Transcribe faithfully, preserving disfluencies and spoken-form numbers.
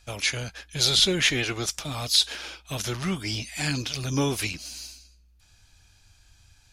culture is associated with parts of the Rugi and Lemovi.